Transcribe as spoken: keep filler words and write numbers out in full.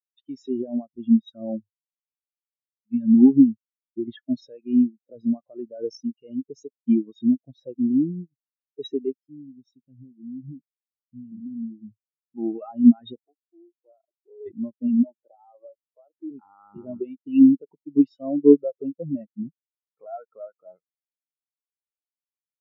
que seja uma transmissão via nuvem, eles conseguem trazer uma qualidade assim que é imperceptível. Você não consegue nem perceber que você está jogando na nuvem. A imagem é pouco, não tem, não trava. Claro que ah. E também tem muita contribuição do, da tua internet, né? Claro, claro, claro.